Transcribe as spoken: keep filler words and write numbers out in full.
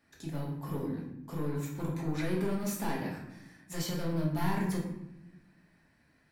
kiwał król. Król w purpurze i gronostawiach. Zasiadał na bardzo